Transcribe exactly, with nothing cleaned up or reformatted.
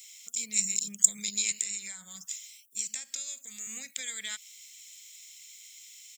tiene inconvenientes, digamos, y está todo como muy programado.